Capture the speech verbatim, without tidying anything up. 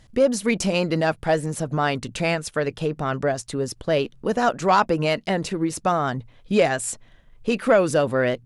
Bibbs retained enough presence of mind to transfer the capon breast to his plate without dropping it and to respond, "Yes." He crows over it.